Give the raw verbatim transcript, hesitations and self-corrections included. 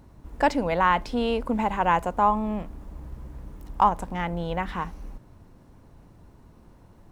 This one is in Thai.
ก็ถึงเวลาที่คุณแพทาราจะต้องออกจากงานนี้นะคะ